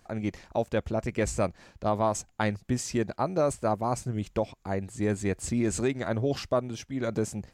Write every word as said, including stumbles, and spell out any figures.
angeht. Auf der Platte gestern, da war es ein bisschen anders. Da war es nämlich doch ein sehr, sehr zähes Ringen, ein hochspannendes Spiel, an dessen